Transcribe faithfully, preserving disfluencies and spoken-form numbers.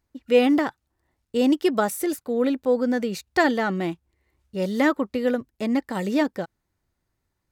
വേണ്ട! എനിക്ക് ബസിൽ സ്കൂളിൽ പോകുന്നത് ഇഷ്ടല്ല, അമ്മേ. എല്ലാ കുട്ടികളും എന്നെ കളിയാക്കാ.